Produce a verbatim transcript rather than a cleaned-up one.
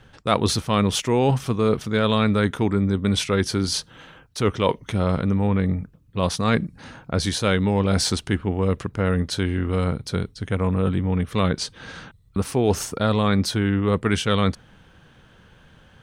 That was the final straw for the for the airline. They called in the administrators two o'clock uh, in the morning last night, as you say, more or less as people were preparing to uh, to, to get on early morning flights. The fourth airline to uh, British Airlines.